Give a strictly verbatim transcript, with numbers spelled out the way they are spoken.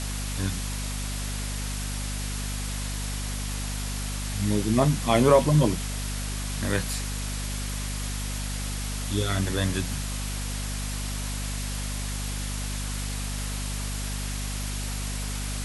Yani o zaman Aynur ablam olur. Evet. Yani bence de.